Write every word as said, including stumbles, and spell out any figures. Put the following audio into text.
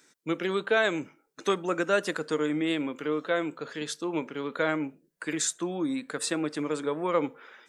Мы привыкаем к той благодати, которую имеем, мы привыкаем ко Христу, мы привыкаем к кресту и ко всем этим разговорам.